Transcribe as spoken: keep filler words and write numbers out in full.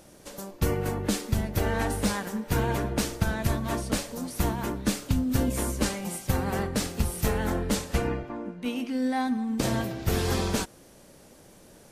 Biglang